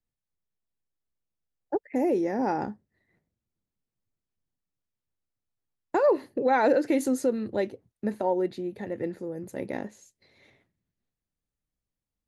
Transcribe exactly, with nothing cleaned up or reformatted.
Okay, yeah. Oh, wow. Okay, so some like mythology kind of influence, I guess.